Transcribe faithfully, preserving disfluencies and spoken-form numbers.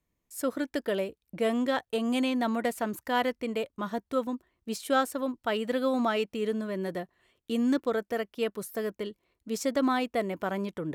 സുഹൃത്തുക്കളേ, ഗംഗ എങ്ങനെ നമ്മുടെ സംസ്കാരത്തിന്റെ മഹത്വവും വിശ്വാസവും പൈതൃകവുമായിത്തീരുന്നുവെന്നത് ഇന്ന് പുറത്തിറക്കിയ പുസ്തകത്തിൽ വിശദമായിത്തന്നെ പറഞ്ഞിട്ടുണ്ട്.